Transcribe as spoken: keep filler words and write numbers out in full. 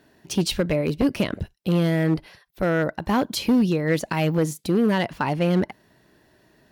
Teach for Berries Bootcamp. And for about two years, I was doing that at five a.m.